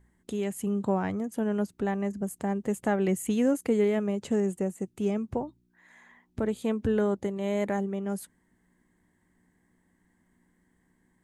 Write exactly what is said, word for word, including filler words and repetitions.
aquí a cinco años. Son unos planes bastante establecidos que yo ya me he hecho desde hace tiempo. Por ejemplo, tener al menos